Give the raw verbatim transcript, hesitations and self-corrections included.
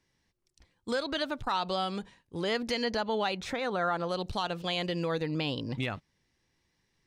Little bit of a problem. Lived in a double wide trailer on a little plot of land in northern Maine. Yeah.